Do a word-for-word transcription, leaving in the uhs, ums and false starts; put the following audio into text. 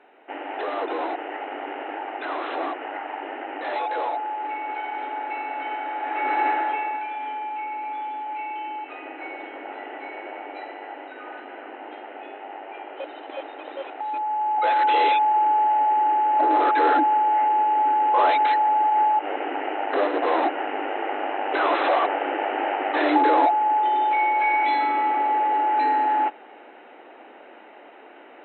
Bravo, Alpha, Tango. Whiskey, Order, Mike, Bravo, Alpha, Tango.